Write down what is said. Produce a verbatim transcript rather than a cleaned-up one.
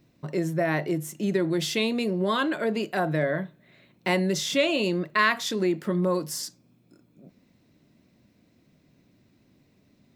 is that it's either we're shaming one or the other, and the shame actually promotes